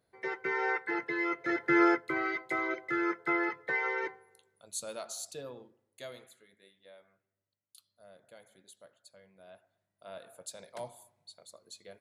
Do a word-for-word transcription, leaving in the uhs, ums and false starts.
And so that's still going through the um, uh, going through the spectral tone there. Uh, if I turn it off, it sounds like this again.